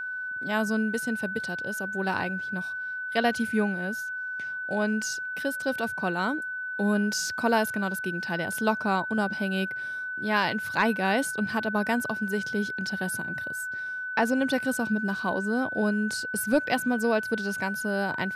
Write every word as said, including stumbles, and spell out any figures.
ja, so ein bisschen verbittert ist, obwohl er eigentlich noch relativ jung ist. Und Chris trifft auf Koller und Koller ist genau das Gegenteil. Er ist locker, unabhängig, ja, ein Freigeist und hat aber ganz offensichtlich Interesse an Chris. Also nimmt er Chris auch mit nach Hause und es wirkt erstmal so, als würde das Ganze einfach